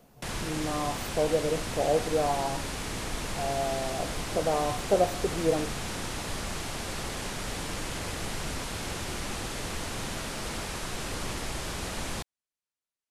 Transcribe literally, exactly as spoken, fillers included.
una storia vera e propria, eh, tutta da, tutta da scoprire.